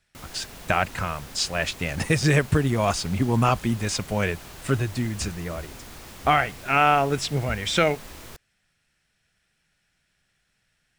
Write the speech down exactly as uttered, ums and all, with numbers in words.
dot com slash Dan. They're pretty awesome. You will not be disappointed for the dudes in the audience. All right, uh, let's move on here. So